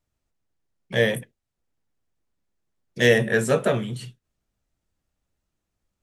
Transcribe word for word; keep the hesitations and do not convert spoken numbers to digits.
É, é, exatamente.